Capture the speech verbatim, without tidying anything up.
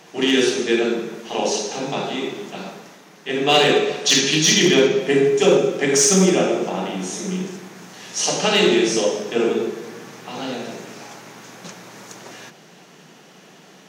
우리의 승대는 바로 석탄막이입니다. 옛말에 지피 죽이면 백전 백성이라는 말이 있습니다. 사탄에 대해서 여러분 알아야 합니다.